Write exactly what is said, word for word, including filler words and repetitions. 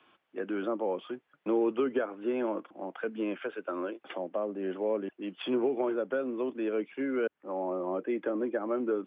il y a deux ans passés. Nos deux gardiens ont, ont très bien fait cette année. Si on parle des joueurs, les, les petits nouveaux qu'on les appelle, nous autres, les recrues, euh, ont, ont été étonnés quand même de,